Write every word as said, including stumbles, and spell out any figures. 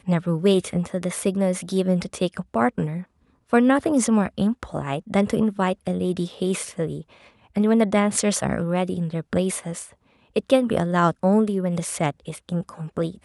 Never wait until the signal is given to take a partner, for nothing is more impolite than to invite a lady hastily, and when the dancers are already in their places, it can be allowed only when the set is incomplete.